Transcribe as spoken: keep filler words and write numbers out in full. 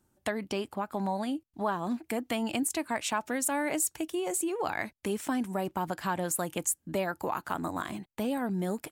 Third date guacamole? Well, good thing Instacart shoppers are as picky as you are. They find ripe avocados like it's their guac on the line. They are milk